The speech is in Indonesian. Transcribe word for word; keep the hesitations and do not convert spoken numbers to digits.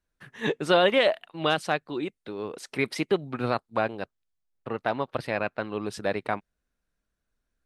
Soalnya masaku itu skripsi itu berat banget, terutama persyaratan lulus dari kampus.